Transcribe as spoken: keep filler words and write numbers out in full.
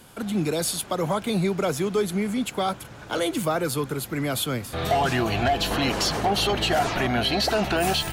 de ingressos para o Rock in Rio Brasil dois mil e vinte e quatro, além de várias outras premiações. Oreo e Netflix vão sortear prêmios instantâneos